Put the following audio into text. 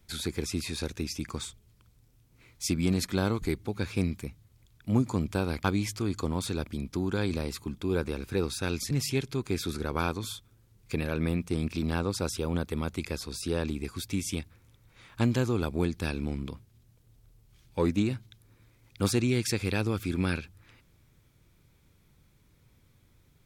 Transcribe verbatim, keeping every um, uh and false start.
sus ejercicios artísticos. Si bien es claro que poca gente, muy contada, ha visto y conoce la pintura y la escultura de Alfredo Salce, es cierto que sus grabados, generalmente inclinados hacia una temática social y de justicia, han dado la vuelta al mundo. Hoy día, no sería exagerado afirmar